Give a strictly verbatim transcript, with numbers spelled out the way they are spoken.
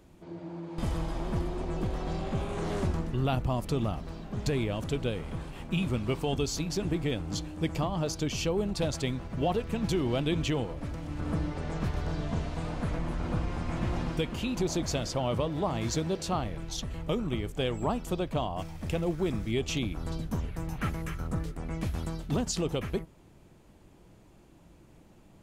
Lap after lap, day after day, even before the season begins, the car has to show in testing what it can do and endure. The key to success, however, lies in the tyres. Only if they're right for the car can a win be achieved. Let's look at big